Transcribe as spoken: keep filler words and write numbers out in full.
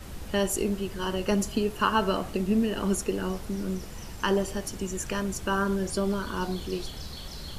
da ist irgendwie gerade ganz viel Farbe auf dem Himmel ausgelaufen und alles hatte dieses ganz warme Sommerabendlicht.